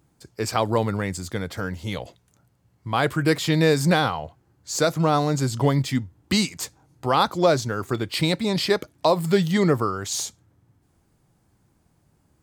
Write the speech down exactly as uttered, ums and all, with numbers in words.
is how Roman Reigns is going to turn heel. My prediction is now Seth Rollins is going to beat Brock Lesnar for the championship of the universe